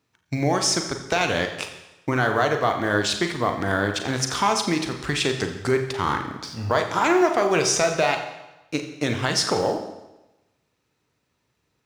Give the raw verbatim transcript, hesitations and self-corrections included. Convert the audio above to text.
more sympathetic when I write about marriage, speak about marriage, and it's caused me to appreciate the good times, mm-hmm. right? I don't know if I would have said that in high school.